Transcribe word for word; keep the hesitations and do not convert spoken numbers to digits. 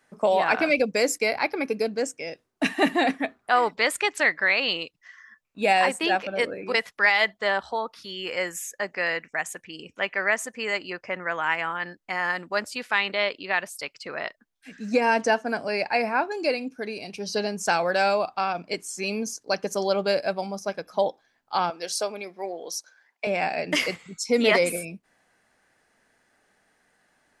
Cool. Yeah. I can make a biscuit. I can make a good biscuit. Oh, biscuits are great. Yes, I think definitely. It, with bread, the whole key is a good recipe, like a recipe that you can rely on. And once you find it, you got to stick to it. Yeah, definitely. I have been getting pretty interested in sourdough. Um, it seems like it's a little bit of almost like a cult. Um, there's so many rules and it's intimidating. Yes.